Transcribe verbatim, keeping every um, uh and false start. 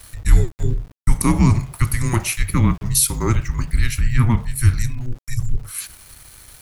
Eu, eu tava. Eu tenho uma tia que ela é missionária de uma igreja e ela vive ali no bairro.